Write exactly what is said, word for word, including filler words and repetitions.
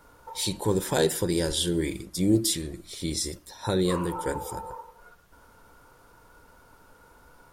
He qualified for the Azzurri due to his Italian grandfather.